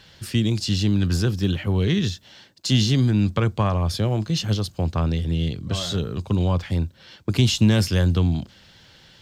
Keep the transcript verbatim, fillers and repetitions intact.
فيلينغ تيجي من بزاف ديال الحوايج، تيجي من بريباراسيون، ما كاينش حاجه سبونطاني يعني باش نكونوا واضحين. ما كاينش الناس اللي عندهم